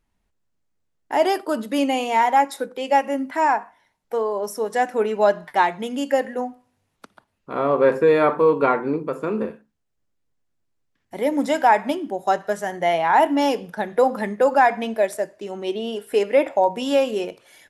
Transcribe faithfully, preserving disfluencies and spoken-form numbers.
अरे कुछ भी नहीं यार, आज छुट्टी का दिन था तो सोचा थोड़ी बहुत गार्डनिंग ही कर लूं। हाँ, वैसे आपको गार्डनिंग पसंद है? अरे मुझे गार्डनिंग बहुत पसंद है यार, मैं घंटों घंटों गार्डनिंग कर सकती हूँ, मेरी फेवरेट हॉबी है ये।